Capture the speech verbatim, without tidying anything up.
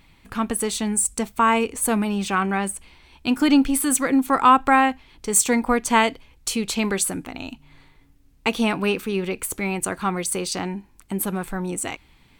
Compositions defy so many genres, including pieces written for opera, to string quartet, to chamber symphony. I can't wait for you to experience our conversation and some of her music.